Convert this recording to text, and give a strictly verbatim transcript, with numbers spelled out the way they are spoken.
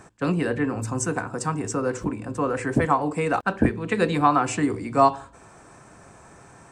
整体的这种层次感和腔体色的处理做的是非常 OK 的。那腿部这个地方呢是有一个